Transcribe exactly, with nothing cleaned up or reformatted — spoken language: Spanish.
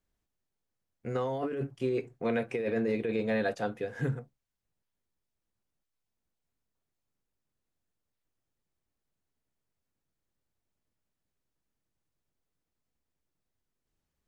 No, pero es que, bueno, es que depende, yo creo que quien gane la Champions.